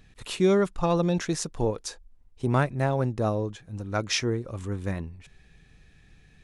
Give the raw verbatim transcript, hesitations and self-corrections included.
secure of parliamentary support, he might now indulge in the luxury of revenge.